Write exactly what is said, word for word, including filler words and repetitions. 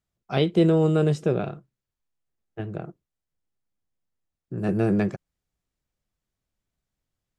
相手の女の人が、なんか、な、な、なんか、